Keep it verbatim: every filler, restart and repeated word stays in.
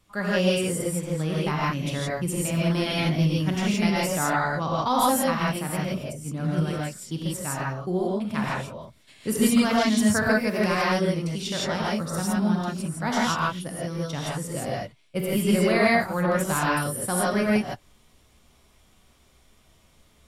Walker Hayes is his laid-back nature. He's a family man and a country megastar, while also having seven kids. You know, he likes to keep his style cool and casual. This new collection is perfect for the guy living a t-shirt life or someone wanting fresh options that feel just as good. It's easy to wear, affordable styles that celebrate